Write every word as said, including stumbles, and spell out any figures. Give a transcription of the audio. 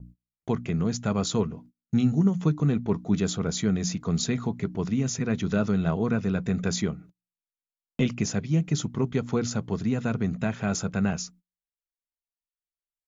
Porque no estaba solo. Ninguno fue con él por cuyas oraciones y consejo que podría ser ayudado en la hora de la tentación. El que sabía que su propia fuerza podría dar ventaja a Satanás,